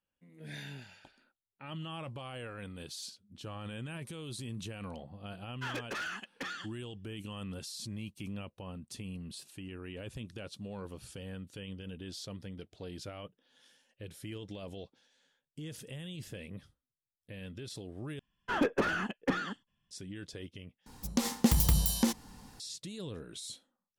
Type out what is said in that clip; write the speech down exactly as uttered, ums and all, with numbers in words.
I'm not a buyer in this, John, and that goes in general. I, I'm not real big on the sneaking up on teams theory. I think that's more of a fan thing than it is something that plays out at field level. If anything, and this will really so you're taking Steelers